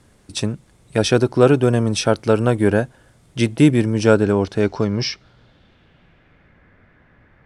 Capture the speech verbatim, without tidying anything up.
için yaşadıkları dönemin şartlarına göre ciddi bir mücadele ortaya koymuş